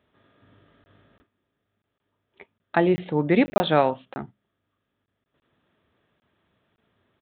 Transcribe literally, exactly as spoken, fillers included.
Алиса, убери, пожалуйста.